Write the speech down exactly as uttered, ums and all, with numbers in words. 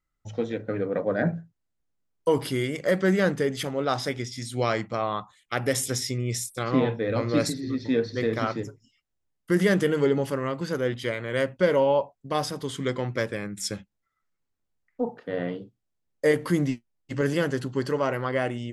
Scusi, ho capito però qual è? Ok, e praticamente diciamo là sai che si swipa a destra e a sinistra, Sì, è no? vero. Quando Sì, sì, sì, sì, sì, escono sì, le sì, sì, sì. carte. Praticamente noi vogliamo fare una cosa del genere, però basato sulle competenze. Ok. E quindi praticamente tu puoi trovare magari